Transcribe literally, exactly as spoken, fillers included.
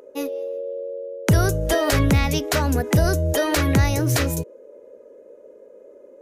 Tú, tú, nadie como tú, tú, no hay un susto.